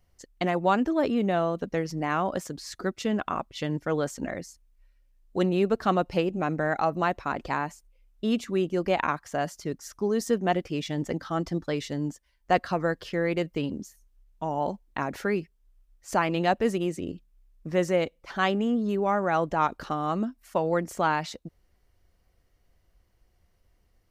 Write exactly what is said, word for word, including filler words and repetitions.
and I wanted to let you know that there's now a subscription option for listeners. When you become a paid member of my podcast, each week you'll get access to exclusive meditations and contemplations that cover curated themes, all ad-free. Signing up is easy. Visit tinyurl.com forward slash